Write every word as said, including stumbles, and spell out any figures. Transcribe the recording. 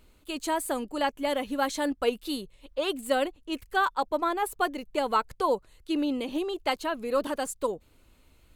पालिकेच्या संकुलातल्या रहिवाशांपैकी एक जण इतका अपमानास्पदरीत्या वागतो की मी नेहमी त्याच्या विरोधात असतो.